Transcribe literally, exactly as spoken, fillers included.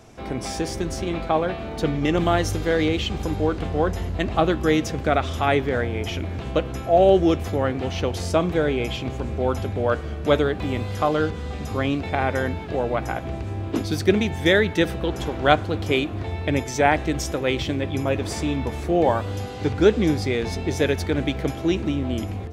Consistency in color to minimize the variation from board to board, and other grades have got a high variation. But all wood flooring will show some variation from board to board, whether it be in color, grain pattern, or what have you. So it's going to be very difficult to replicate an exact installation that you might have seen before. The good news is, is that it's going to be completely unique.